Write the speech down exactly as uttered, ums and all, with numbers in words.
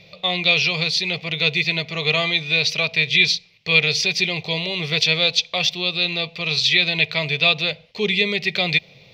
angazhohet si në përgatitjen e programit dhe strategjisë për secilën komunë veç e veç, ashtu edhe në përzgjedhjen e kandidatëve, kur jemi të kandidatë